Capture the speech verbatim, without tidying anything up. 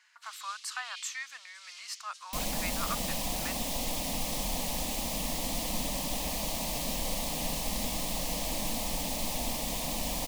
har fået treogtyve nye ministre, otte kvinder og femten mænd.